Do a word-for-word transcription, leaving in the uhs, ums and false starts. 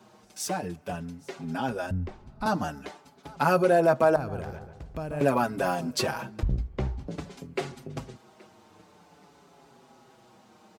saltan, nadan, aman. Abra la palabra para la banda ancha.